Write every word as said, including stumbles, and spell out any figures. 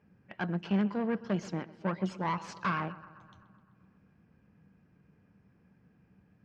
a mechanical replacement for his lost eye.